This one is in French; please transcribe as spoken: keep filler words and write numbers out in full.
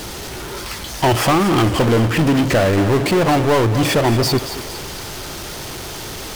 Enfin, un problème plus délicat à évoquer renvoie aux différents